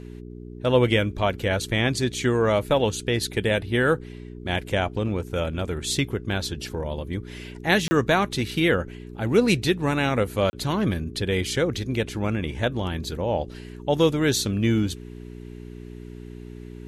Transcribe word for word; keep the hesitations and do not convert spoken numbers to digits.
Hello again, podcast fans. It's your uh, fellow space cadet here, Matt Kaplan, with uh, another secret message for all of you. As you're about to hear, I really did run out of uh, time in today's show. Didn't get to run any headlines at all, although there is some news